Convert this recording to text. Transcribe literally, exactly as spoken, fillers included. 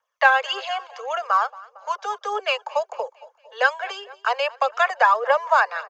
ટાળી હેમ ધૂળમાં હુતુતુ ને ખોખો લંગડી અને પકડદાવ રમવાના.